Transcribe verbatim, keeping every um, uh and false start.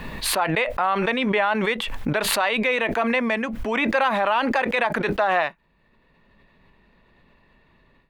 ਸਾਡੇ ਆਮਦਨੀ ਬਿਆਨ ਵਿੱਚ ਦਰਸਾਈ ਗਈ ਰਕਮ ਨੇ ਮੈਨੂੰ ਪੂਰੀ ਤਰ੍ਹਾਂ ਹੈਰਾਨ ਕਰਕੇ ਰੱਖ ਦਿੱਤਾ ਹੈ।